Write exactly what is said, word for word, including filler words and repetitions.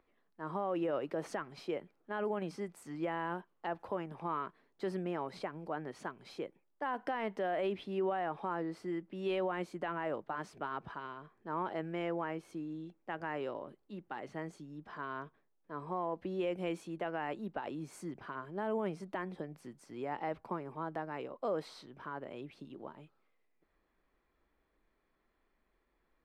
然后也有一个上限。那如果你是质押 ApeCoin 的话，就是没有相关的上限。大概的 A P Y 的话，就是 B A Y C 大概有 百分之八十八， 然后 M A Y C 大概有 百分之一百三十一， 然后 B A K C 大概 百分之一百一十四。 那如果你是单纯只质押 ApeCoin 的话，大概有 百分之二十 的 A P Y。